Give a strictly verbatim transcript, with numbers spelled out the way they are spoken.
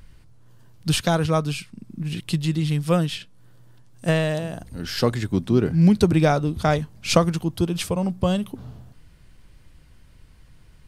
dos caras lá dos, de, que dirigem vans. É... Choque de Cultura? Muito obrigado, Caio. Choque de Cultura, eles foram no Pânico.